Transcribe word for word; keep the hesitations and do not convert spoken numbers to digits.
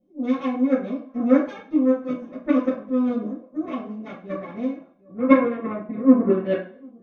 ငါအောင်မြို့နယ်မြို့တပ်ဒီမိုကရေစီအဖွဲ့ချုပ်အတွင်းရေးမှူးဦးအောင်မင်းကပြောပါတယ်လူတော်တော်မှာပြည်ဥပဒေနဲ့